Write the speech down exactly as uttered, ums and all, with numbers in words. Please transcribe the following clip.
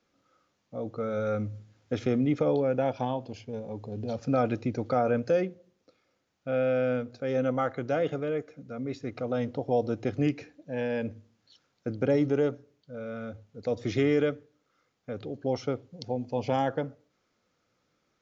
Ook uh, S V M-niveau uh, daar gehaald, dus uh, ook, uh, vandaar de titel K R M T. Uh, twee jaar naar makerdij gewerkt, daar miste ik alleen toch wel de techniek en het bredere, uh, het adviseren, het oplossen van, van zaken.